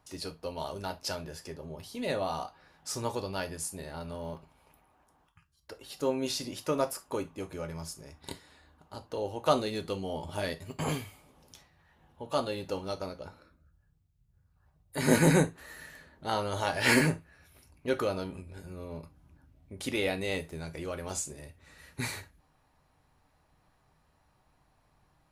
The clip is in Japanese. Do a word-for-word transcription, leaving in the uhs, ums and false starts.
ってちょっとまあうなっちゃうんですけども、姫はそんなことないですね。あの、と人見知り、人懐っこいってよく言われますね。あと、他の犬とも、はい。他の犬ともなかなかあの、はい。よくあの、あの、綺麗やねってなんか言われますね。